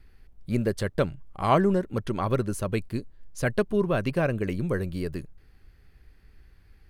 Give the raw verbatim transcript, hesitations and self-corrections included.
இந்தச் சட்டம் ஆளுநர் மற்றும் அவரது சபைக்கு சட்டப்பூர்வ அதிகாரங்களையும் வழங்கியது.